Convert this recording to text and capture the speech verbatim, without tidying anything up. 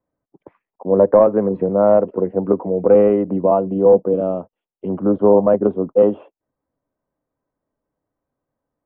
como le acabas de mencionar, por ejemplo, como Brave, Vivaldi, Opera, incluso Microsoft Edge.